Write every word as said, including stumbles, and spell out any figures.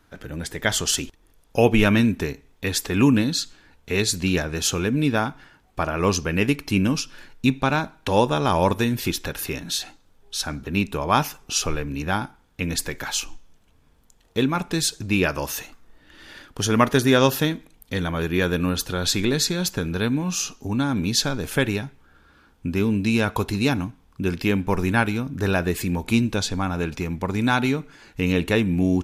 pero en este caso sí. Obviamente, este lunes es día de solemnidad para los benedictinos y para toda la orden cisterciense. San Benito Abad, solemnidad en este caso. El martes día doce. Pues el martes día doce, en la mayoría de nuestras iglesias tendremos una misa de feria de un día cotidiano del tiempo ordinario, de la decimoquinta semana del tiempo ordinario, en el que hay muchas